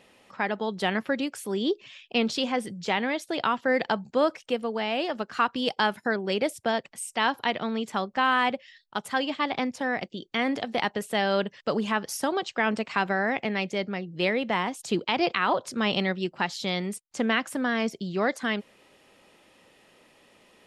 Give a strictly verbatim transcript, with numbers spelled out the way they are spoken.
incredible Jennifer Dukes-Lee, and she has generously offered a book giveaway of a copy of her latest book, Stuff I'd Only Tell God. I'll tell you how to enter at the end of the episode, but we have so much ground to cover, and I did my very best to edit out my interview questions to maximize your time.